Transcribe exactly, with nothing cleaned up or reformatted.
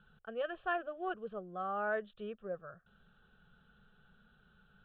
On the other side of the wood was a large, deep river.